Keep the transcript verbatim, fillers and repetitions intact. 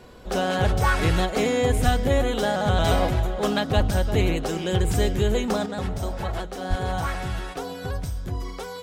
ena e sader la ona katha te dulad se gay manam to paaka